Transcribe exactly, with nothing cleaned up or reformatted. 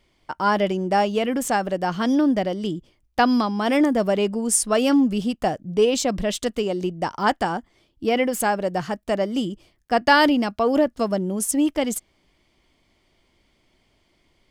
ಆರರಿಂದ ಎರಡು ಸಾವಿರದ ಹನ್ನೊಂದರಲ್ಲಿ ತಮ್ಮ ಮರಣದವರೆಗೂ ಸ್ವಯಂವಿಹಿತ ದೇಶಭ್ರಷ್ಟತೆಯಲ್ಲಿದ್ದ ಆತ, ಎರಡು ಸಾವಿರದ ಹತ್ತರಲ್ಲಿ ಕತಾರಿನ ಪೌರತ್ವವನ್ನು ಸ್ವೀಕರಿಸಿದರು.